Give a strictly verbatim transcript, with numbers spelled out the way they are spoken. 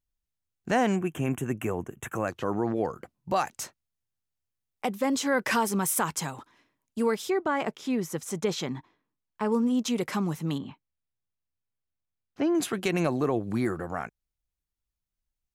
Then we came to the guild to collect our reward, but... Adventurer Kazuma Sato, you are hereby accused of sedition. I will need you to come with me. Things were getting a little weird around.